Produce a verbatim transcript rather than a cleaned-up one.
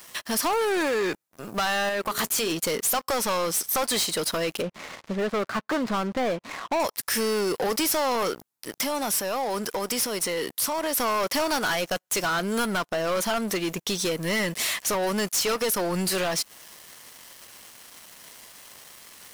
서울 말과 같이 이제 섞어서 써주시죠, 저에게. 그래서 가끔 저한테 어, 그 어디서 태어났어요? 어, 어디서 이제 서울에서 태어난 아이 같지가 않았나 봐요, 사람들이 느끼기에는. 그래서 어느 지역에서 온 줄 아시